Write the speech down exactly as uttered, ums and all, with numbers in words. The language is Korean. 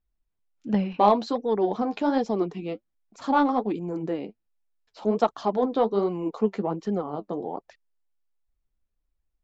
네. 마음속으로 한켠에서는 되게 사랑하고 있는데 정작 가 본 적은 그렇게 많지는 않았던 것 같아요.